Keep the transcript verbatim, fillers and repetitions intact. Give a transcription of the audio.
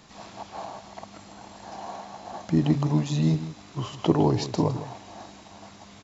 перегрузи устройство